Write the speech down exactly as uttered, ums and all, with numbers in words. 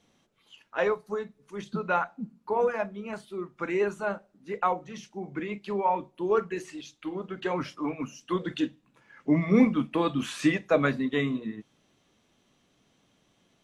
Aí eu fui, fui estudar qual é a minha surpresa de, ao descobrir que o autor desse estudo, que é um, um estudo que o mundo todo cita, mas ninguém